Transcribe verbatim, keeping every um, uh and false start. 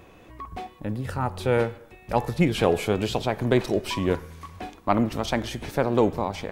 En die gaat uh, elk kwartier zelfs, uh, dus dat is eigenlijk een betere optie. Uh. Maar dan moet je waarschijnlijk een stukje verder lopen als je